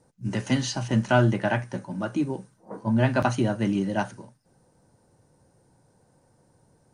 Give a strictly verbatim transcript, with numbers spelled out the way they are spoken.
Defensa central de carácter combativo, con gran capacidad de liderazgo.